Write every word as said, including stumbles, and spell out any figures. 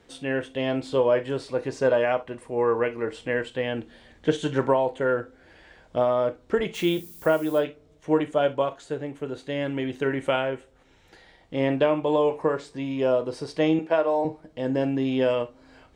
snare stand, so I just, like I said, I opted for a regular snare stand, just a Gibraltar. Uh, pretty cheap, probably like forty-five bucks I think for the stand, maybe thirty-five. And down below, of course, the uh, the sustain pedal, and then the uh,